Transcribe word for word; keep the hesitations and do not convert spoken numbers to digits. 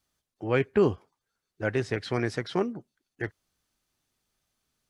y two, that is x one is x one,